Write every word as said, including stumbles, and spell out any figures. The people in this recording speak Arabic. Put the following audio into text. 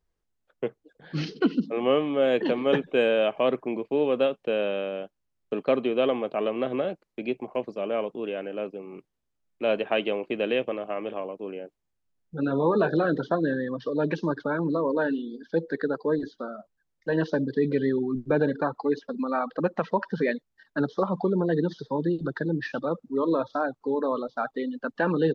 المهم آه، كملت آه، حوار الكونج فو. بدأت آه، في الكارديو ده لما اتعلمناه هناك، بقيت محافظ عليه على طول يعني. لازم، لا دي حاجة مفيدة ليه، فأنا هعملها على طول يعني. انا بقول لك لا، انت فعلا يعني ما شاء الله جسمك فاهم، لا والله يعني فت كده كويس، فتلاقي نفسك بتجري والبدني بتاعك كويس في الملعب. طب انت في وقت في يعني، انا بصراحه كل ما الاقي نفسي فاضي بكلم الشباب ويلا ساعه كوره ولا ساعتين، انت بتعمل ايه